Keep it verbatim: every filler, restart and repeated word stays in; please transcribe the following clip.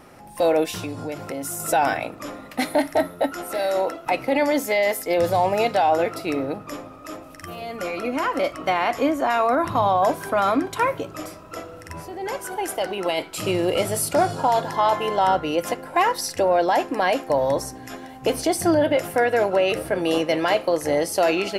photo shoot with this sign. So I couldn't resist. It was only a dollar too. And there you have it. That is our haul from Target. So the next place that we went to is a store called Hobby Lobby. It's a craft store like Michael's. It's just a little bit further away from me than Michael's is, so I usually